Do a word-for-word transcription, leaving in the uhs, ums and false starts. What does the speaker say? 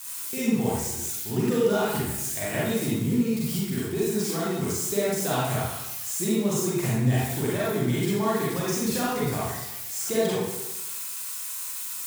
Invoices, legal documents, and everything you need to keep your business running with Stamps dot com. Seamlessly connect with every major marketplace and shopping cart. Schedule